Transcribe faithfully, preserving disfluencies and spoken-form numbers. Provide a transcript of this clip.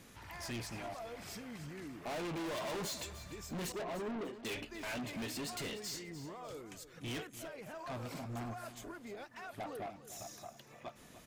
Thanks, Neil. I will be your host, Mister Unrealistic and Missus Tits. Yep. Cover my mouth. Flap, flap, flap, flap, flap.